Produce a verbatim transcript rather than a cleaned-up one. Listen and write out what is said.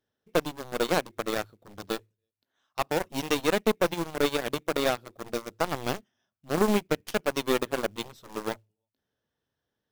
பதிவு முறையை அடிப்படையாக கொண்டது. அப்போ இந்த இரட்டை பதிவு முறையை அடிப்படையாக கொண்டது தான் நம்ம முழுமை பெற்ற பதிவேடுகள் அப்படின்னு சொல்லுவோம்.